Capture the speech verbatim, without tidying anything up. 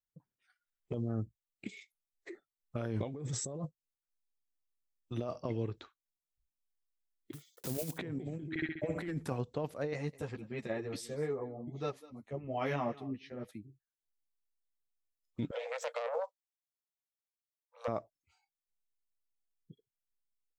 تمام. ايوه. موجودة في الصالة. لا برضه. انت ممكن ممكن ممكن تحطها في اي حته في البيت عادي، بس هي بيبقى موجوده في مكان معين على طول متشاله فيه. ملمسها كهرباء. لا.